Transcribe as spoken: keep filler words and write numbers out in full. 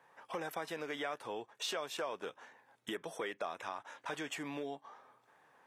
后来发现那个丫头笑笑的，也不回答他，他就去摸